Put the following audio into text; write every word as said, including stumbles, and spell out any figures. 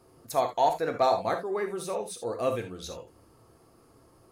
talk often about microwave results or oven results?